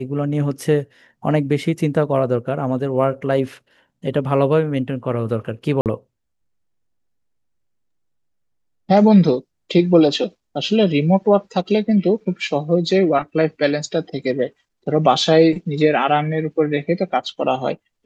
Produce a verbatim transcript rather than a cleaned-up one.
এগুলো নিয়ে হচ্ছে অনেক বেশি চিন্তা করা দরকার। আমাদের ওয়ার্ক লাইফ এটা ভালোভাবে মেনটেন করা দরকার, কি বলো? হ্যাঁ বন্ধু, ঠিক বলেছো। আসলে রিমোট ওয়ার্ক থাকলে কিন্তু খুব সহজে ওয়ার্ক লাইফ ব্যালেন্সটা থেকে যায়। ধরো বাসায় নিজের আরামের উপর রেখে তো কাজ করা হয়।